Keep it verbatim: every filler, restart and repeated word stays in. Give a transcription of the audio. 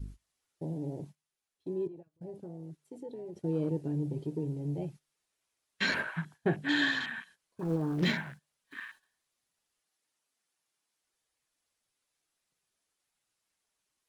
어 비밀이라고 해서 치즈를 저희 애를 많이 먹이고 있는데 과연